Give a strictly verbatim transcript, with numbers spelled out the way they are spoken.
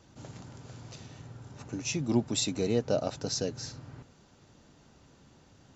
включи группу сигарета автосекс